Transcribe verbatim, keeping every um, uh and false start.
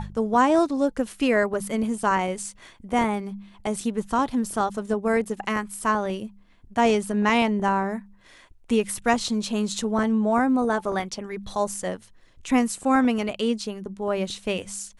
The wild look of fear was in his eyes. Then, as he bethought himself of the words of Aunt Sally, "There is a man there," the expression changed to one more malevolent and repulsive, transforming and aging the boyish face.